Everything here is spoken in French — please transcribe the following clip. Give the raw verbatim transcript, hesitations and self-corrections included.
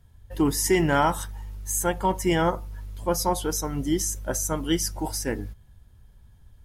Château Sénart, cinquante et un, trois cent soixante-dix à Saint-Brice-Courcelles